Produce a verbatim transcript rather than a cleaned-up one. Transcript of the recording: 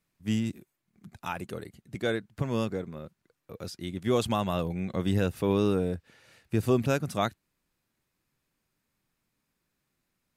vi... Ej, det gjorde det ikke. Det gør det på en måde, gør det med os ikke. Vi var også meget, meget unge, og vi havde fået, øh, vi havde fået en pladekontrakt